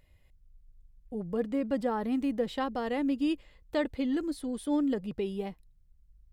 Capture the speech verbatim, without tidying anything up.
उब्भरदे बजारें दी दशा बारै मिगी तड़फिल्ल मसूस होन लगी पेई ऐ।